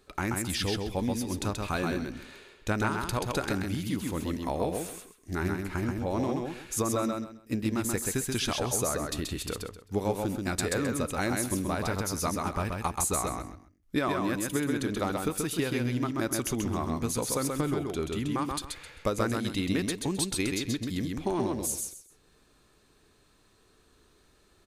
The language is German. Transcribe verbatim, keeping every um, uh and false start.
einst die Show Promis unter Palmen. Danach tauchte ein Video von ihm auf, nein, kein Porno, sondern in dem er sexistische Aussagen tätigte, woraufhin R T L und Sat eins von weiterer Zusammenarbeit absahen. Ja, und jetzt will mit dem dreiundvierzigjährigen niemand mehr zu tun haben, bis auf seine Verlobte. Die macht bei seiner Idee mit und dreht mit ihm Pornos.